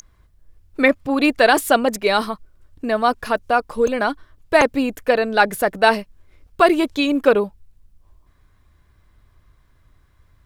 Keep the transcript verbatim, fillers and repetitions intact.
ਮੈਂ ਪੂਰੀ ਤਰ੍ਹਾਂ ਸਮਝ ਗਿਆ ਹਾਂ! ਨਵਾਂ ਖਾਤਾ ਖੋਲ੍ਹਣਾ ਭੈਭੀਤ ਕਰਨ ਲੱਗ ਸਕਦਾ ਹੈ, ਪਰ ਯਕੀਨ ਕਰੋ,